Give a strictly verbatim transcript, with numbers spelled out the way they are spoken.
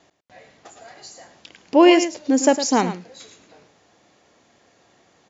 поезд на сапсан